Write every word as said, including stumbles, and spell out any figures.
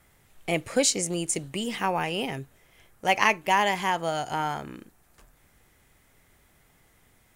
and pushes me to be how I am. Like, I gotta have a, um,